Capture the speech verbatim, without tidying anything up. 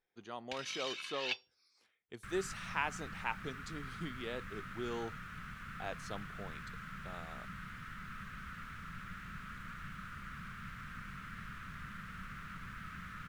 The John Morris Show. So if this hasn't happened to you yet, it will at some point. Uh,